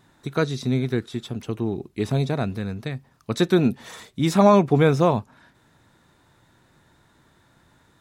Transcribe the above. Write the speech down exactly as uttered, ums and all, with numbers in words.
어디까지 진행이 될지 참 저도 예상이 잘 안 되는데 어쨌든 이 상황을 보면서